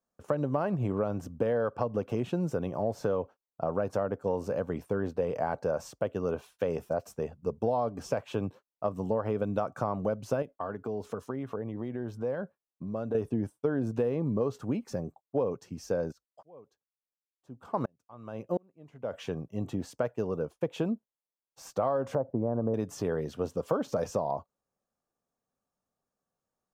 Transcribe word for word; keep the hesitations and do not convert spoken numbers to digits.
a friend of mine. He runs Bear Publications, and he also uh, writes articles every Thursday at uh, Speculative Faith. That's the, the blog section of the lorehaven dot com website. Articles for free for any readers there, Monday through Thursday, most weeks. And quote, he says, quote, to comment on my own introduction into speculative fiction, Star Trek the Animated Series was the first I saw.